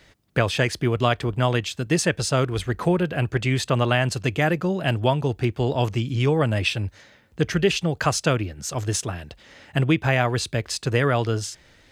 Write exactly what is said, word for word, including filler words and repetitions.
Bell Shakespeare would like to acknowledge that this episode was recorded and produced on the lands of the Gadigal and Wangal people of the Eora Nation, the traditional custodians of this land, and we pay our respects to their elders,